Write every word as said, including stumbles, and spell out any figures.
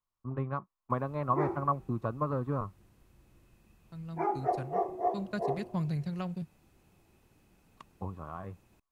Tâm linh lắm. Mày đã nghe nói về Thăng Long Tứ Trấn bao giờ chưa? Thăng Long Tứ Trấn? Không, ta chỉ biết Hoàng thành Thăng Long thôi. Ôi trời ơi,